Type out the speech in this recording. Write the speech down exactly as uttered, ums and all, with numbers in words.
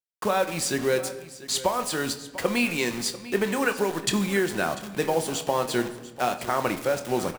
Cloud e-cigarettes sponsors comedians. They've been doing it for over two years now. They've also sponsored uh, comedy festivals like